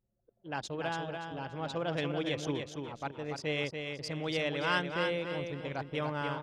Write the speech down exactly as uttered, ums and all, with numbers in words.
Las obras, las nuevas obras del Muelle Sur, aparte de ese, ese muelle de Levante, con su integración a,